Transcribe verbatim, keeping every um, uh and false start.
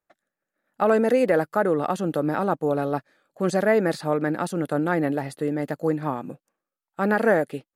Aloimme riidellä kadulla asuntomme alapuolella, kun se Reimersholmen asunnoton nainen lähestyi meitä kuin haamu. Anna rööki,